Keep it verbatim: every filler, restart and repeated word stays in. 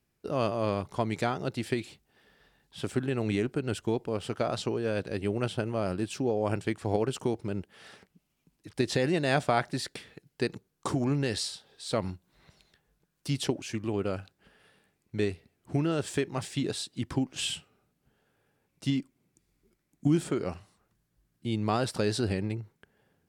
og, og kom i gang, og de fik selvfølgelig nogle hjælpende skub, og sågar så jeg, at, at Jonas han var lidt sur over, at han fik for hårdt et skub, men detaljen er faktisk den coolness, som de to cykelryttere med et hundrede og femogfirs i puls, de udfører i en meget stresset handling